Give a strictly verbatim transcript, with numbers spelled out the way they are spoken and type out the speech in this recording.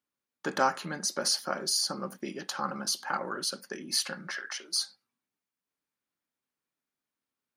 The document specifies some of the autonomous powers of the Eastern churches.